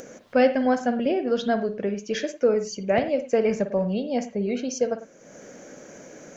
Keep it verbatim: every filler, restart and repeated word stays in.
Поэтому Ассамблея должна будет провести шестое заседание в целях заполнения остающейся вакансии.